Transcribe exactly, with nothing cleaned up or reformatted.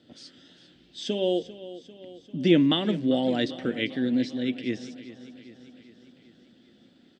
So the amount of walleyes per acre in this lake is